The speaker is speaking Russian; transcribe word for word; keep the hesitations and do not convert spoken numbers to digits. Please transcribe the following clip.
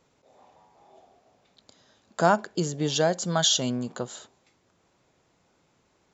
как избежать мошенников